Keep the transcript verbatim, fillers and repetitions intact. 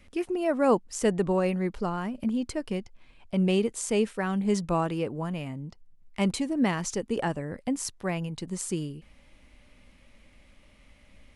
"Give me a rope," said the boy in reply, and he took it, and made it safe round his body at one end, and to the mast at the other, and sprang into the sea.